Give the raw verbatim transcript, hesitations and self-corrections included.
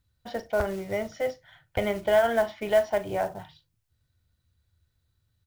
Los estadounidenses penetraron las filas aliadas.